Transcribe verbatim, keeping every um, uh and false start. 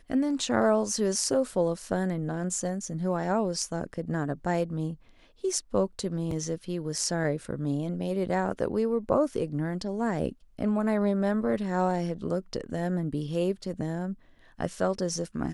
And then Charles, who is so full of fun and nonsense, and who I always thought could not abide me, he spoke to me as if he was sorry for me, and made it out that we were both ignorant alike. And when I remembered how I had looked at them and behaved to them, I felt as if my